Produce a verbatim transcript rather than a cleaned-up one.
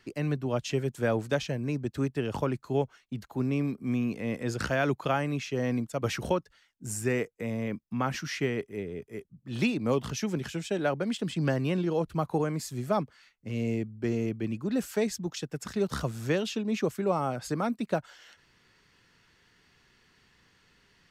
אין מדורת שבט, והעובדה שאני בטוויטר יכול לקרוא עדכונים מאיזה חייל אוקראיני שנמצא בשוחות, זה אה, משהו שלי אה, מאוד חשוב, ואני חושב שלהרבה משתמשים מעניין לראות מה קורה מסביבם. אה, בניגוד לפייסבוק, שאתה צריך להיות חבר של מישהו, אפילו הסמנטיקה,